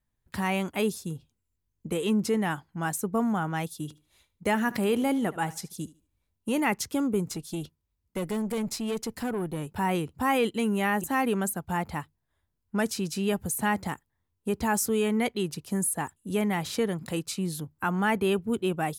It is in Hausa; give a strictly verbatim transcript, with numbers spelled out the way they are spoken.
kayan aiki da injina masu ban mamaki, don haka ya lallaɓa ciki. Yana cikin bincike, da ganganci ya ci karo da fayil. Fayil ɗin ya sare masa fata. Maciji ya fusata, ya taso ya naɗe jikinsa yana shirin kai cizo, amma da ya buɗe baki